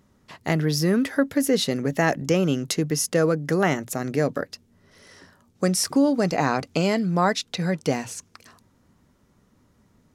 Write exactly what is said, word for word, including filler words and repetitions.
and resumed her position without deigning to bestow a glance on Gilbert. When school went out, Anne marched to her desk,